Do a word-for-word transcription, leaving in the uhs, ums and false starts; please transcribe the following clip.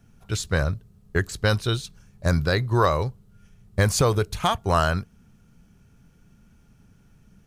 to spend, expenses, and they grow. And so the top line